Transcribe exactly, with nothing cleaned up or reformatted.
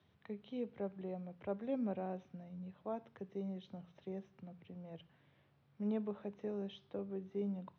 Какие проблемы? Проблемы разные. Нехватка денежных средств, например. Мне бы хотелось, чтобы денег